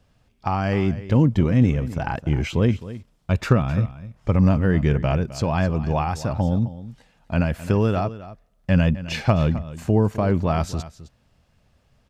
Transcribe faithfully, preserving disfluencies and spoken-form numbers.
I don't do any of that usually. I try, but I'm not very good about it. So I have a glass at home, and I fill it up, and I chug four or five glasses